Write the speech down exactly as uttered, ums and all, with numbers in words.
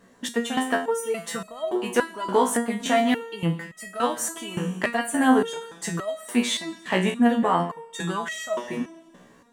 что часто после to go идет глагол с окончанием ing. To go skiing – кататься на лыжах. To go fishing – ходить на рыбалку. To go shopping